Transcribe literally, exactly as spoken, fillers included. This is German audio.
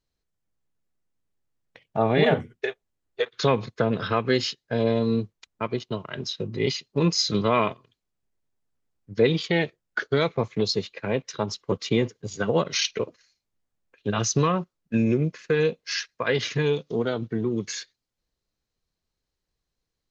Aber ja, Cool. tip, tip top. Dann habe ich, ähm, habe ich noch eins für dich. Und zwar, welche Körperflüssigkeit transportiert Sauerstoff? Plasma, Lymphe, Speichel oder Blut?